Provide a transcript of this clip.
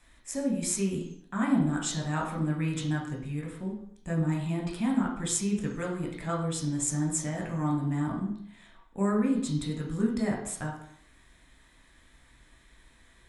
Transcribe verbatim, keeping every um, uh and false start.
So you see, I am not shut out from the region of the beautiful, though my hand cannot perceive the brilliant colors in the sunset or on the mountain, or reach into the blue depths of